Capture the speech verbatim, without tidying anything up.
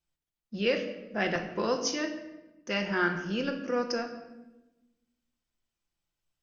Hjir, by dat paaltsje, dêr ha in hiele protte